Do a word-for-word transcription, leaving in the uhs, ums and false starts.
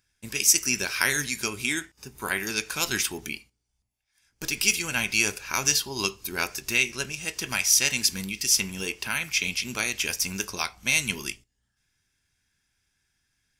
And basically, the higher you go here, the brighter the colors will be. But to give you an idea of how this will look throughout the day, let me head to my settings menu to simulate time changing by adjusting the clock manually.